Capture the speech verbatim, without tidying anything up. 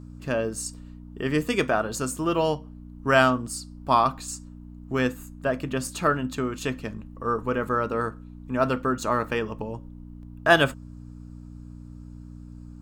Because if you think about it, it's this little round box with that could just turn into a chicken or whatever other, you know, other birds are available. And of